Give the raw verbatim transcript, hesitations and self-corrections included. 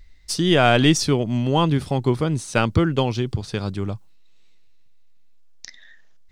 Si, à aller sur moins du francophone, c'est un peu le danger pour ces radios-là.